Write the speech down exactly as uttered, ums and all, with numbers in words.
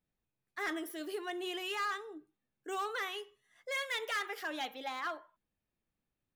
อ่านหนังสือพิมพ์วันนี้หรือยังรู้ไหมเรื่องนั้นการไปเขาใหญ่ไปแล้ว